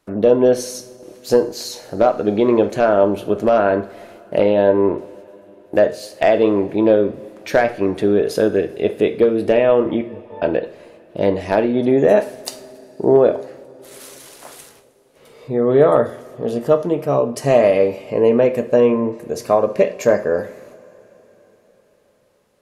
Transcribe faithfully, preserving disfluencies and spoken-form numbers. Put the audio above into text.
I've done this since about the beginning of times with mine, and that's adding, you know, tracking to it so that if it goes down, you can find it. And how do you do that? Well, here we are. There's a company called Tag, and they make a thing that's called a pet tracker.